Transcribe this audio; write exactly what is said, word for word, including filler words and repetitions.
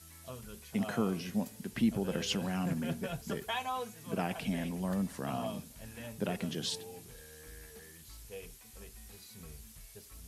of the encourage the people that are surrounding me that, that, that I can learn from, um, that I can just